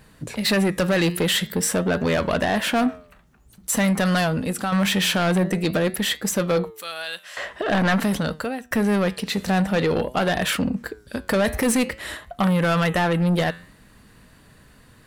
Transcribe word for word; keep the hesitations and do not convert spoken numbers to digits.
És ez itt a belépési küszöb legújabb adása. Szerintem nagyon izgalmas, és az eddigi belépési küszöbökből nem feltétlenül következő, vagy kicsit rendhagyó adásunk következik, amiről majd Dávid mindjárt